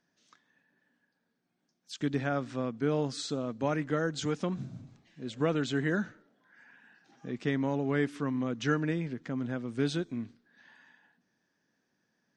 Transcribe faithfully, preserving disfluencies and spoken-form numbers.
It's good to have uh, Bill's uh, bodyguards with him. His brothers are here. They came all the way from uh, Germany to come and have a visit, and